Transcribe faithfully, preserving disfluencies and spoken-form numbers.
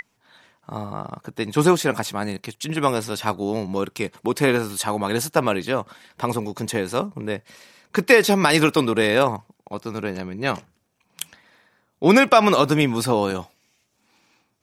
어, 그때 조세호 씨랑 같이 많이 이렇게 찜질방에서 자고 뭐 이렇게 모텔에서도 자고 막 이랬었단 말이죠. 방송국 근처에서. 근데 그때 참 많이 들었던 노래예요. 어떤 노래냐면요. 오늘 밤은 어둠이 무서워요.